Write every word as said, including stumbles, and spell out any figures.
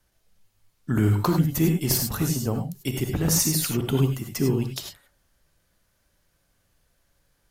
Le comité et son président étaient placés sous l'autorité théorique